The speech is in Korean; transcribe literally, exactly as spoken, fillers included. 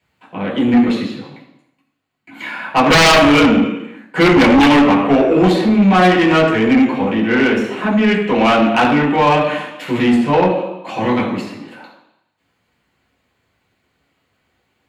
어, 있는 것이죠. 아브라함은 그 명령을 받고 오십 마일이나 되는 거리를 삼 일 동안 아들과 둘이서 걸어가고 있습니다.